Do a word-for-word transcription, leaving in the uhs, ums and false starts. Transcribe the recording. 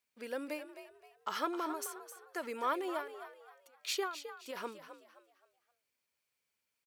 विलम्बे अहं मम समस्तविमानयानं त्यक्ष्याम्यहम्।